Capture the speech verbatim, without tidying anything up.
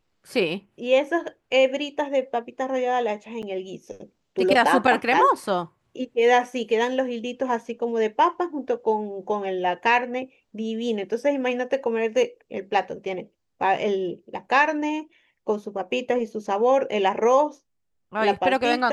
Sí. Y esas hebritas de papita rallada las echas en el guiso. Tú Te lo queda súper tapas, tal, cremoso. y queda así, quedan los hilditos así como de papa junto con, con el- la carne divina. Entonces imagínate comerte el plato, tiene pa- el, la carne con sus papitas y su sabor, el arroz, Ay, la espero que vengan